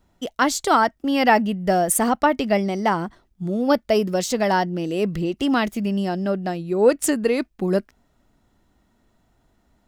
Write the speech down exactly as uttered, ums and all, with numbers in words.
ಅಷ್ಟ್ ಆತ್ಮೀಯರಾಗಿದ್ದ ಸಹಪಾಠಿಗಳ್ನೆಲ್ಲ ಮೂವತ್ತೈದು ವರ್ಷಗಳಾದ್ಮೇಲೆ ಭೇಟಿ ಮಾಡ್ತಿದೀನಿ ಅನ್ನೋದ್ನ ಯೋಚ್ಸುದ್ರೇ ಪುಳಕ್.